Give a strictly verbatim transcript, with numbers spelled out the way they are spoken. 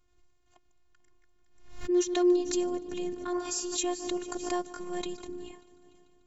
Ну что мне делать, блин? Она сейчас только так говорит мне.